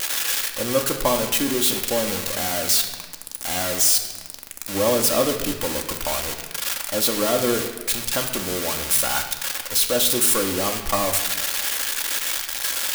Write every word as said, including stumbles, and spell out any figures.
and look upon a tutor's employment as, as well as other people look upon it, as a rather contemptible one in fact, especially for a young, powerful,